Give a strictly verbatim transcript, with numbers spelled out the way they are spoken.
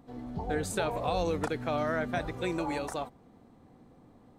There's stuff all over the car. I've had to clean the wheels off.